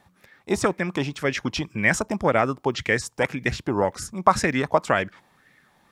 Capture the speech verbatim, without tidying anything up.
Esse é o tema que a gente vai discutir nessa temporada do podcast Tech Leadership Rocks, em parceria com a Tribe.